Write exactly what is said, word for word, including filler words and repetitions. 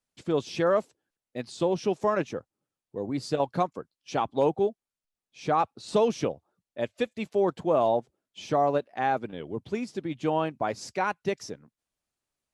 Nashville's Sheriff and Social Furniture, where we sell comfort. Shop local, shop social at fifty-four twelve Charlotte Avenue. We're pleased to be joined by Scott Dixon,